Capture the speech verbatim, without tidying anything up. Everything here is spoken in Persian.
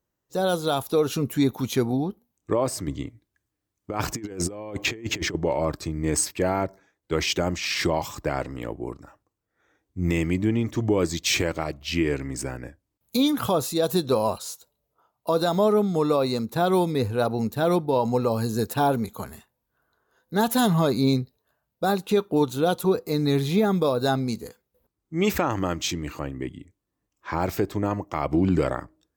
در از رفتارشون توی کوچه بود؟ راست میگین. وقتی رضا کیکشو با آرتین نصف کرد داشتم شاخ در می آوردم. نمیدونین تو بازی چقدر جر میزنه. این خاصیت دعاست. آدما رو ملایمتر و مهربونتر و با ملاحظه تر میکنه. نه تنها این، بلکه قدرت و انرژی هم به آدم میده. میفهمم چی میخواین بگی. حرفتونم قبول دارم.